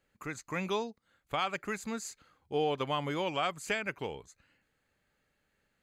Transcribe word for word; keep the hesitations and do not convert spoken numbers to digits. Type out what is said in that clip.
Kris Kringle, Father Christmas, or the one we all love, Santa Claus.